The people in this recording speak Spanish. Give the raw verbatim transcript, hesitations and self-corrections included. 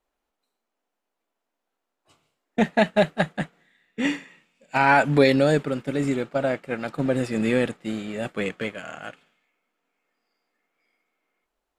Ah, bueno, de pronto le sirve para crear una conversación divertida, puede pegar.